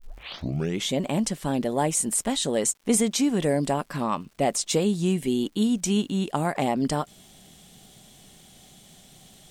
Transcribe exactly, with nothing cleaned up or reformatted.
And to find a licensed specialist, visit Juvederm dot com. That's J U V E D E R M dot com.